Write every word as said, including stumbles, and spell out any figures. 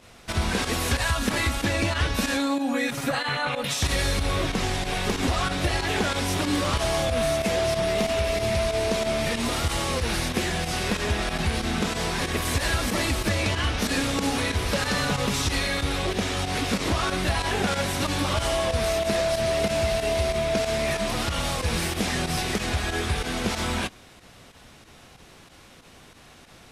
It's everything I do without you. The part that hurts the most is me. The most is you. It's everything I do without you. The part that hurts the most is me. The most is you.